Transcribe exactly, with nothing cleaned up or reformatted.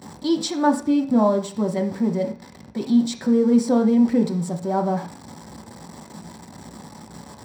Each, it must be acknowledged, was imprudent, but each clearly saw the imprudence of the other.